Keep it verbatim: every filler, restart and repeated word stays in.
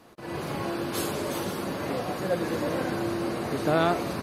Kita